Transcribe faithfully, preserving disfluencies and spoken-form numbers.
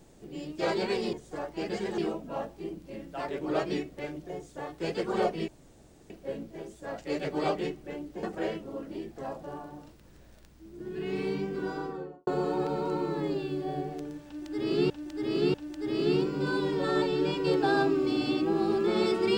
Minchia di venizza, che te senti un battintilla, che con la pippa in testa, che te con la pippa in testa, che te con la pippa in testa, fregolita va. Dringo, dringo, dringo, dringo, l'aile che bambino.